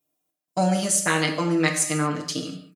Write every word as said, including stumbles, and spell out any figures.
only Hispanic, only Mexican on the team.